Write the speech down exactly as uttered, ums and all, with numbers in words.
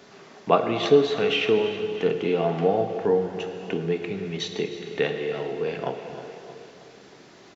But research has shown that they are more prone to making mistakes than they are aware of.